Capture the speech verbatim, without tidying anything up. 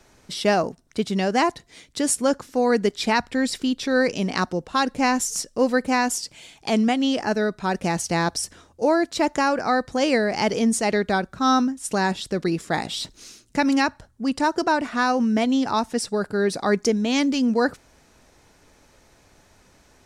show. Did you know that? Just look for the chapters feature in Apple Podcasts, Overcast, and many other podcast apps, or check out our player at insider.com slash the refresh. Coming up, we talk about how many office workers are demanding work